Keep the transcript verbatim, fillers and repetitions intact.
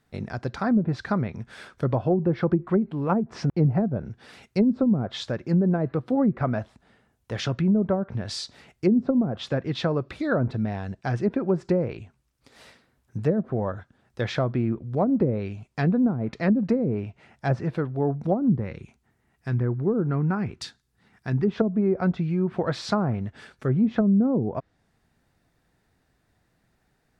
at the time of his coming. For behold, there shall be great lights in heaven, insomuch that in the night before he cometh there shall be no darkness, insomuch that it shall appear unto man as if it was day. Therefore there shall be one day, and a night, and a day, as if it were one day, and there were no night. And this shall be unto you for a sign, for ye shall know